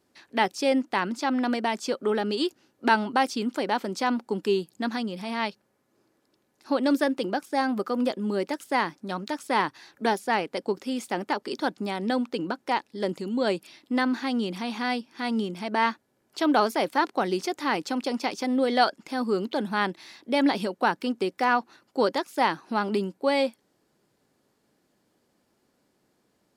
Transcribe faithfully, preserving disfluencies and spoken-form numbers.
đạt trên tám trăm năm mươi ba triệu đô la Mỹ, bằng ba mươi chín phẩy ba phần trăm cùng kỳ năm hai nghìn không trăm hai mươi hai. Hội Nông dân tỉnh Bắc Giang vừa công nhận mười tác giả, nhóm tác giả đoạt giải tại cuộc thi sáng tạo kỹ thuật nhà nông tỉnh Bắc Kạn lần thứ mười năm hai nghìn không trăm hai mươi hai đến hai nghìn không trăm hai mươi ba. Trong đó, giải pháp quản lý chất thải trong trang trại chăn nuôi lợn theo hướng tuần hoàn đem lại hiệu quả kinh tế cao của tác giả Hoàng Đình Quê